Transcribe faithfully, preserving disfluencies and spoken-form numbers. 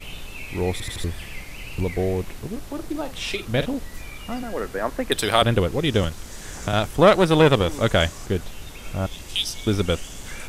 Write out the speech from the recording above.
raw board. Would it be like sheet metal? I don't know what it'd be. I'm thinking too hard into it. What are you doing? Uh, flirt with Elizabeth. Okay, good. Uh, Elizabeth.